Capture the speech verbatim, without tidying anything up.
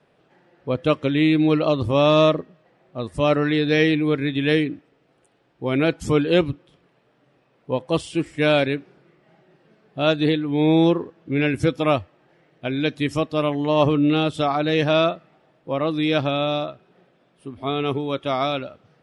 وتقليم الأظفار، أظفار اليدين والرجلين، ونتف الإبط، وقص الشارب. هذه الأمور من الفطرة التي فطر الله الناس عليها ورضيها سبحانه وتعالى.